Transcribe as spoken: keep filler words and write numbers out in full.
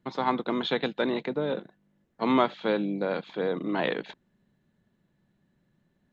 مثلا عنده كام مشاكل تانية كده. هما في ال... في, ما... في